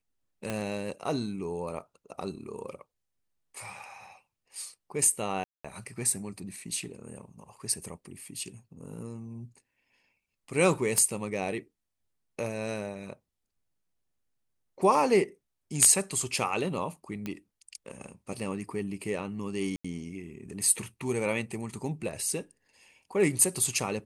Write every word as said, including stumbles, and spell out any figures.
Eh, allora, allora. Questa è, anche questa è molto difficile. Vediamo. No, questa è troppo difficile. Ehm, proviamo questa magari. Eh, quale insetto sociale, no? Quindi eh, parliamo di quelli che hanno dei- delle strutture veramente molto complesse. Quale insetto sociale